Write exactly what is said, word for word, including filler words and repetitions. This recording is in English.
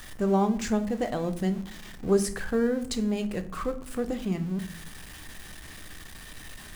The long trunk of the elephant was curved to make a crook for the handle.